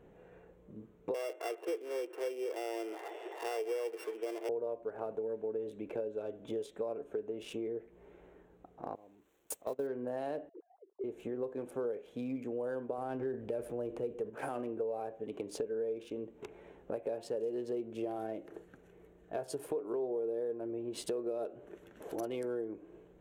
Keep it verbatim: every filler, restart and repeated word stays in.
But I couldn't really tell you on how well this is going to hold up or how durable it is because I just got it for this year. Um, other than that, if you're looking for a huge worm binder, definitely take the Browning Goliath into consideration. Like I said, it is a giant. That's a foot roller there, and I mean, you still got plenty of room.